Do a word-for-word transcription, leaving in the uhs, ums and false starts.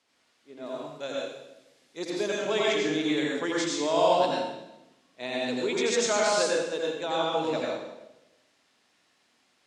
You know, but it's been a pleasure to be here and preach to you all, and, and we just trust that, that God will help.